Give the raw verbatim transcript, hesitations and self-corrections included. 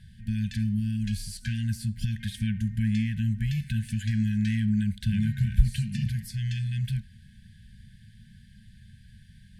Bald der Wow, das ist gar nicht so praktisch, weil du bei jedem Beat einfach jemand neben dem Tag. Eine kaputte Optik, zweimal am Tag.